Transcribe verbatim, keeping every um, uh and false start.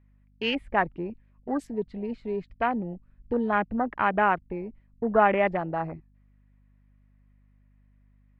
ਇਸ ਕਰਕੇ ਉਸ ਵਿਚਲੀ ਸ੍ਰੇਸ਼ਠਤਾ ਨੂੰ ਤੁਲਨਾਤਮਕ ਆਧਾਰ ਤੇ ਉਗਾੜਿਆ ਜਾਂਦਾ ਹੈ।